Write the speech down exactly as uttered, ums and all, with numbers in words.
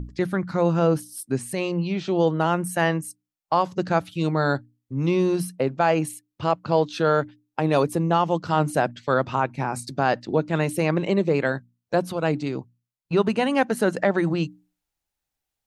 different co-hosts, the same usual nonsense, off-the-cuff humor, news, advice, pop culture. I know it's a novel concept for a podcast, but what can I say? I'm an innovator. That's what I do. You'll be getting episodes every week.